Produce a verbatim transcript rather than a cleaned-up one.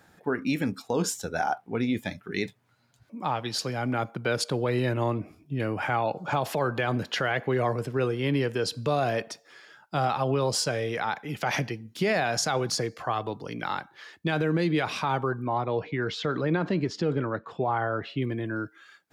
we're even close to that. What do you think, Reed? Obviously, I'm not the best to weigh in on, you know, how, how far down the track we are with really any of this, but uh, I will say, I, if I had to guess, I would say probably not. Now, there may be a hybrid model here, certainly, and I think it's still going to require human inter